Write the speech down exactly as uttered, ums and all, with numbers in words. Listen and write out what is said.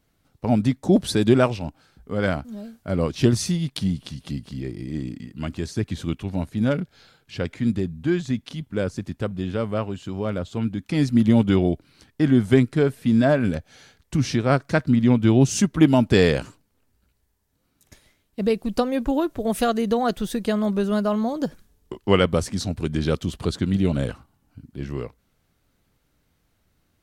Par contre, des coupes, c'est de l'argent. Voilà. Ouais. Alors, Chelsea, qui, qui, qui, qui et Manchester qui se retrouvent en finale, chacune des deux équipes, là, à cette étape déjà, va recevoir la somme de quinze millions d'euros. Et le vainqueur final touchera quatre millions d'euros supplémentaires. Eh bien, écoute, tant mieux pour eux, pourront faire des dons à tous ceux qui en ont besoin dans le monde. Voilà, parce qu'ils sont déjà tous presque millionnaires, les joueurs.